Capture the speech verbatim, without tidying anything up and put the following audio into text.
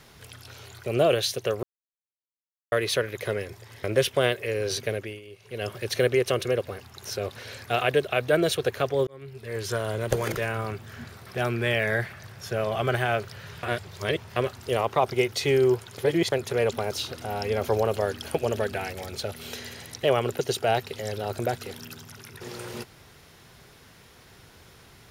you'll notice that the roots already started to come in. And this plant is going to be, you know, it's going to be its own tomato plant. So uh, I did, I've done this with a couple of them. There's uh, another one down, down there. So I'm going to have, uh, I'm, you know, I'll propagate two different tomato plants, uh, you know, from one of our, one of our dying ones. So anyway, I'm going to put this back and I'll come back to you.